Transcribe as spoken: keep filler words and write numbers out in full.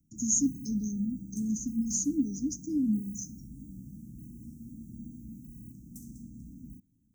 participe également à la formation des ostéoblastes.